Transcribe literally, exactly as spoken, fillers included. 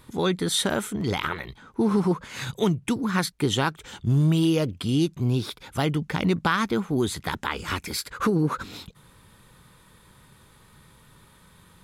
wollte surfen lernen. Uhuhu. Und du hast gesagt, mehr geht nicht, weil du keine Badehose dabei hattest. Huh.